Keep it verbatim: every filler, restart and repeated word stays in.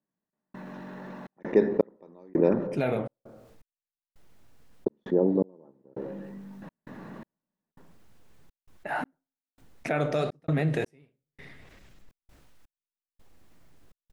Aquest terpenoide claro. Social de la banda. Claro, totalmente, sí.